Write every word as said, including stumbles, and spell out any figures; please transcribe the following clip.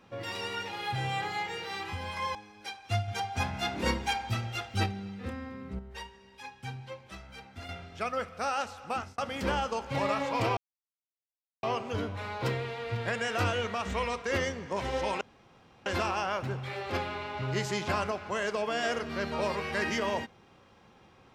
Ya no estás más a mi lado, corazón. En el alma solo tengo soledad. Y si ya no puedo verte porque Dios